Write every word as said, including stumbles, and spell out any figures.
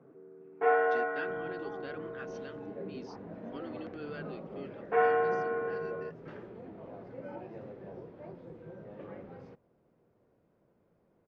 جدا حال دخترمون اصلا خوب نیست. خانم اینو ببر دکتر تا فارمسی نداده.